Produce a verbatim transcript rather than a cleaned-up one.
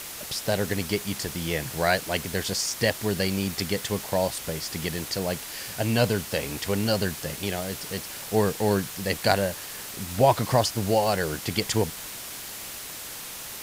steps that are going to get you to the end, right? Like, there's a step where they need to get to a crawl space to get into, like, another thing, to another thing, you know, it's, it's or, or they've got to walk across the water to get to a